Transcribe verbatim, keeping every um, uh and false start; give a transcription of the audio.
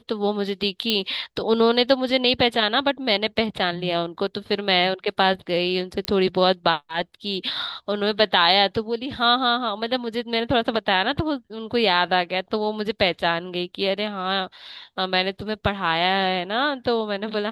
तो वो मुझे दिखी। तो उन्होंने तो मुझे नहीं पहचाना, बट मैंने पहचान लिया उनको। तो फिर मैं उनके पास गई, उनसे थोड़ी बहुत बात की। उन्होंने बताया तो बोली हाँ हाँ हाँ, मतलब मुझे मैंने थोड़ा सा बताया ना, तो वो उनको याद आ गया, तो वो मुझे पहचान गई कि अरे हाँ, अ, मैंने तुम्हें पढ़ाया है ना। तो मैंने बोला